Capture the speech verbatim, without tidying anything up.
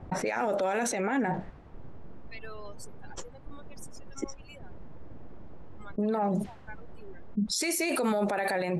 demasiado, toda la semana. Pero se está haciendo como ejercicio de movilidad. Como no. Sí, sí, como para calentar.